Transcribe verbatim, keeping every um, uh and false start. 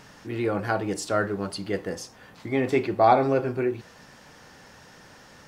video on how to get started once you get this. You're going to take your bottom lip and put it